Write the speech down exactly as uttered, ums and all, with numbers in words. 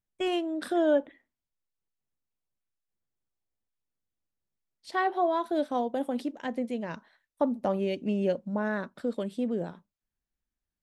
จริงคือใช่เพราะว่าคือเขาเป็นคนขี้อ่ะจริงๆอ่ะความตองเยอะมีเยอะมากคือคนขี้เบื่อ